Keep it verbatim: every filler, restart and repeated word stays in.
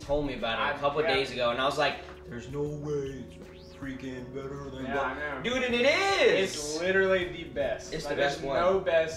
told me about it a couple yeah. days ago, and I was like, "There's no way it's freaking better than yeah, what." Dude, and it is. It's literally the best. It's like, the best one. No best.